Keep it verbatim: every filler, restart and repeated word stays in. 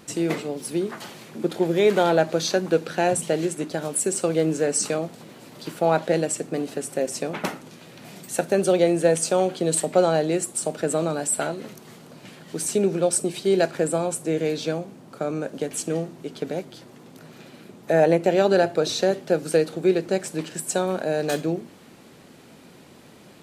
Aujourd'hui, vous trouverez dans la pochette de presse la liste des quarante-six organisations qui font appel à cette manifestation. Certaines organisations qui ne sont pas dans la liste sont présentes dans la salle. Aussi, nous voulons signifier la présence des régions comme Gatineau et Québec. Euh, à l'intérieur de la pochette, vous allez trouver le texte de Christian euh, Nadeau,